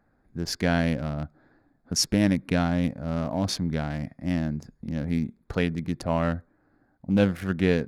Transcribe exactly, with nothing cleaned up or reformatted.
this guy, uh, Hispanic guy, uh, awesome guy, and you know he played the guitar. I'll never forget